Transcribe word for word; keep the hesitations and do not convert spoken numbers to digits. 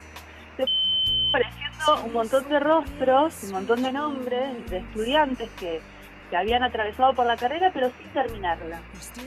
Se apareciendo un montón de rostros, un montón de nombres de estudiantes que, que habían atravesado por la carrera pero sin terminarla.